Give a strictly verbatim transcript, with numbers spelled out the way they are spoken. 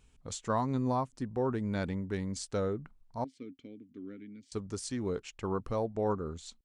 A strong and lofty boarding netting being stowed also told of the readiness of the Sea Witch to repel boarders.